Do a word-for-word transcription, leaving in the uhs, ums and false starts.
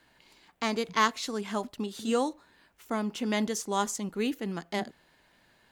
And it actually helped me heal from tremendous loss and grief in my uh,